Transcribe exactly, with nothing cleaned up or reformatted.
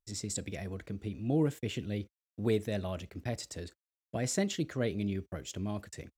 businesses to be able to compete more efficiently with their larger competitors by essentially creating a new approach to marketing.